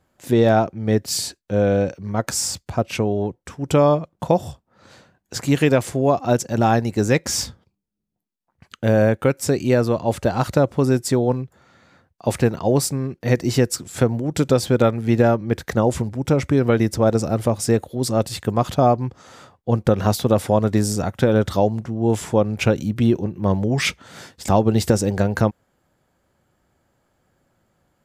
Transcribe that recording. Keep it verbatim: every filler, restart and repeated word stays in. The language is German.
wäre mit äh, Max Pacho Tutor Koch, Skiri davor als alleinige Sechs, äh, Götze eher so auf der Achterposition. Auf den Außen hätte ich jetzt vermutet, dass wir dann wieder mit Knauf und Buta spielen, weil die zwei das einfach sehr großartig gemacht haben. Und dann hast du da vorne dieses aktuelle Traumduo von Chaibi und Mamouche. Ich glaube nicht, dass Enganka